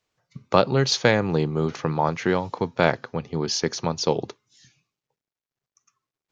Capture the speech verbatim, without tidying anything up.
Butler's family moved from Montreal, Quebec when he was six months old.